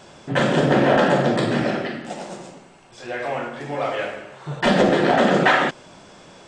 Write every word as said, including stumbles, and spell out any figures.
Sería como el ritmo labial.